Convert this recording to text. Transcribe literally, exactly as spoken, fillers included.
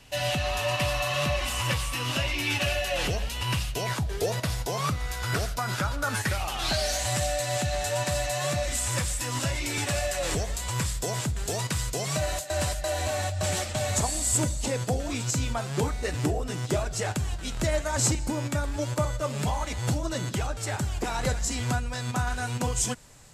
정숙해 보이지만 놀 때 노는 여자, 이때다 싶으면 묶었던 머리 푸는 여자, 가렸지만 웬만한 노출